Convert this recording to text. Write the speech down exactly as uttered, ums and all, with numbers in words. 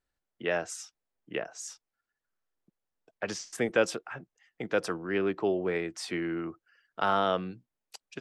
Yes. Yes. I just think that's I think that's a really cool way to, um,